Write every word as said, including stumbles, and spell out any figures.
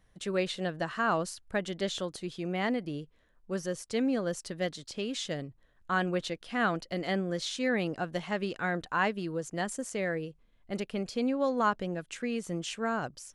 The situation of the house, prejudicial to humanity, was a stimulus to vegetation, on which account an endless shearing of the heavy-armed ivy was necessary, and a continual lopping of trees and shrubs.